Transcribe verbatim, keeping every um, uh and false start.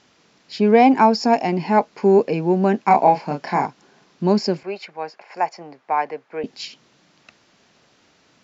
she ran outside and helped pull a woman out of her car, most of which was flattened by the bridge.